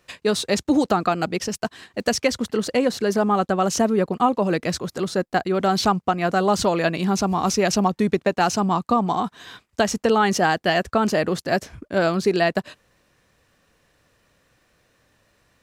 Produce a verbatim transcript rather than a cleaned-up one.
jos edes puhutaan kannabiksesta. Että tässä keskustelussa ei ole sillä samalla tavalla sävyjä kuin alkoholikeskustelussa, että juodaan champagnea tai lasolia, niin ihan sama asia, sama tyypit vetää samaa kamaa. Tai sitten lainsäätäjät, kansanedustajat on silleen, että